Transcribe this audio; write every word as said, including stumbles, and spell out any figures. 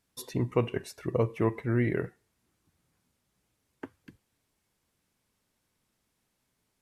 team projects throughout your career?